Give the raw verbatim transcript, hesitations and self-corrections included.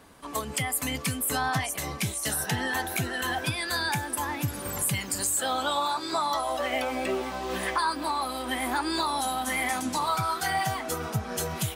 Und das mit uns zwei, das wird für immer sein. Sento solo amore, amore, amore, amore.